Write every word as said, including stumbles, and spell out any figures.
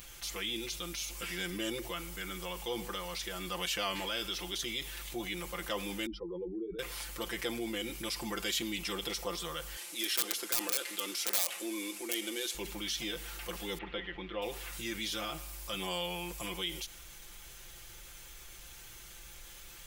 els veïns, doncs, evidentment, quan venen de la compra o si han de baixar maletes o el que sigui, puguin aparcar un moment sobre la vorera, però que aquest moment no es converteixi en mitja hora, tres quarts d'hora. I això, aquesta càmera, doncs, serà un, una eina més pel policia per poder portar aquest control i avisar en, el, en els veïns.